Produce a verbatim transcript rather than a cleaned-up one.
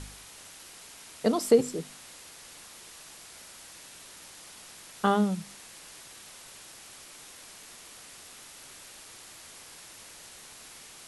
Eu não sei se. Ah,